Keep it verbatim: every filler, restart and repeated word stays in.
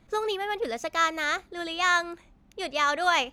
พรุ่งนี้ไม่เป็นวันหยุดราชการนะรู้หรือยังหยุดยาวด้วย